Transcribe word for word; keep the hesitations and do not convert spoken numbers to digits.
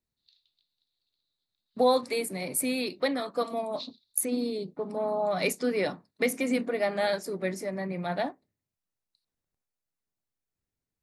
Walt Disney, sí, bueno, como, sí, como estudio. ¿Ves que siempre gana su versión animada?